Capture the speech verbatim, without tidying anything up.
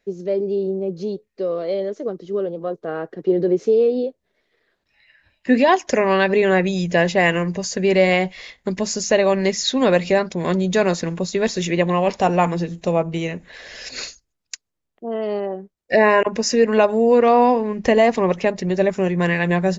ti svegli in Egitto e non sai quanto ci vuole ogni volta a capire dove sei. Più che altro non avrei una vita, cioè non posso avere, non posso stare con nessuno perché tanto ogni giorno se in un posto diverso ci vediamo una volta all'anno se tutto va bene. Eh, Eh, non posso avere un lavoro, un telefono perché tanto il mio telefono rimane nella mia cas-